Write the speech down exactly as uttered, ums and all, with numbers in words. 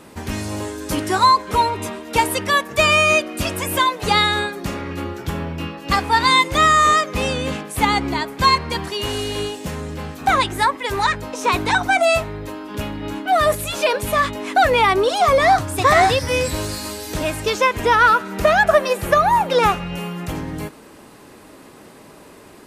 Tu te rends compte qu'à ses côtés, tu te sens bien. Avoir un ami, ça n'a pas de prix. Par exemple, moi, j'adore voler. Moi aussi, j'aime ça. On est amis, alors? C'est ah. un début. Qu'est-ce que j'adore? Peindre mes ongles.